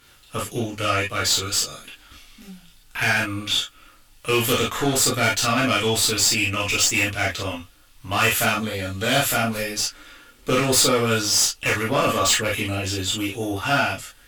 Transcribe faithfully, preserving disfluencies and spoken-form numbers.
have all died by suicide. Mm. And over the course of that time, I've also seen not just the impact on my family and their families, but also, as every one of us recognizes we all have,